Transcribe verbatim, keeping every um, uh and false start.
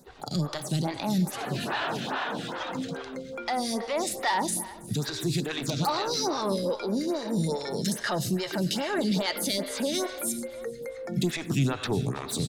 Oh, das war dein Ernst. Äh, wer ist das? Das ist sicher der Lieferant. Oh, oh, was kaufen wir von Karen? Herz, Herz, Herz. Defibrillatoren und so.